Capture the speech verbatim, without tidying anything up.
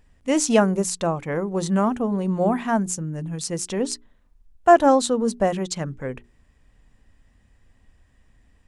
This youngest daughter was not only more handsome than her sisters, but also was better tempered.